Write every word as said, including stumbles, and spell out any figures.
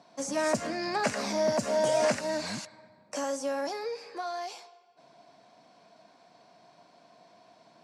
Cause you're in my head, cause you're in my